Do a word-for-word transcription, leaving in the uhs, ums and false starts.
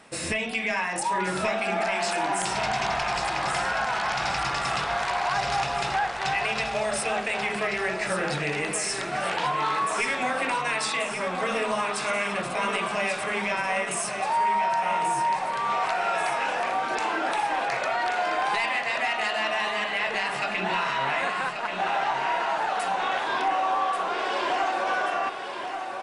Thank you guys for your fucking patience. And even more so, thank you for your encouragement. It's, we've been working on that shit for a really long time to finally play it for you guys. Um, that fucking lie, right?